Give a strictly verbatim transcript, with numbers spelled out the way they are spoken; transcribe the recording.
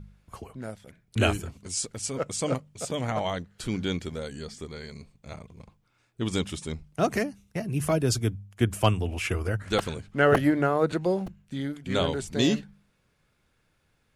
clue. Nothing. Nothing. It's, it's, it's, some, somehow I tuned into that yesterday, and I don't know. It was interesting. Okay. Yeah, Nephi does a good, good, fun little show there. Definitely. Now, are you knowledgeable? Do you, do you no. understand? Me?